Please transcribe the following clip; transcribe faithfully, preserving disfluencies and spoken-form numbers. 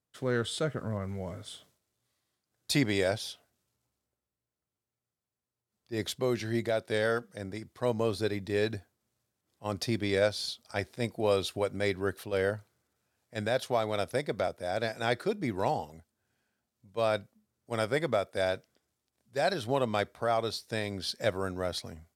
Flair's second run was? T B S. The exposure he got there and the promos that he did on T B S, I think was what made Ric Flair. And that's why when I think about that, and I could be wrong, but when I think about that, that is one of my proudest things ever in wrestling.